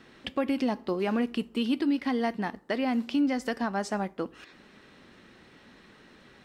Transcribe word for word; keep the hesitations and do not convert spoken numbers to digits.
चटपटीत लागतो, यामुळे कितीही तुम्ही खाल्लात ना तरी आणखीन जास्त खावासा वाटतो.